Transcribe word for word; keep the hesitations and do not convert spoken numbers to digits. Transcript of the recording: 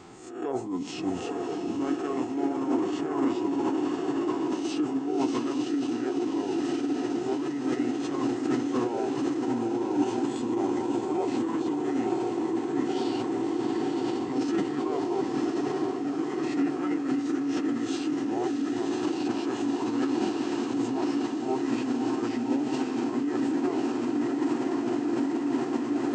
Evidences make out of line on a series of civil life and never seems to get resolved. What any really terrible things there are in the world today. What there is a need for peace. I'm thinking about that. You can achieve many, many things in this life, you have a successful career, as much life as you, as you want, and yet if you don't